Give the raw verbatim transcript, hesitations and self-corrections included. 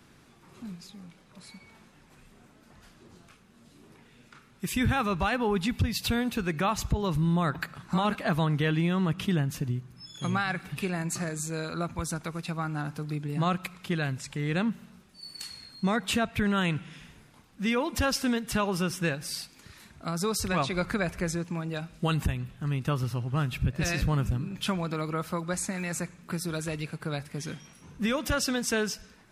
If you have a Bible, would you please turn to the Gospel of Mark? Mark Evangelium, a kilencedik. A Márk kilenchez lapozzatok, hogyha van nálatok Biblia. Mark kilenc, kérem. Mark chapter nine. The Old Testament tells us this. Az Ószövetség well, a következőt mondja. One thing. I mean, it tells us a whole bunch, but this is one of them. Csomó dologról fogok beszélni, ezek közül az egyik a következő. The Old Testament says